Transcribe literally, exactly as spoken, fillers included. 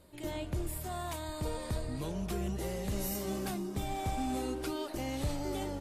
cách xa mong bên em